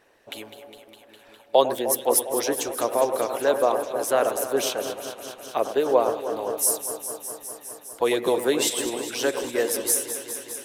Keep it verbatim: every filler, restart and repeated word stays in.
On więc po spożyciu kawałka chleba zaraz wyszedł, a była noc. Po jego wyjściu rzekł Jezus: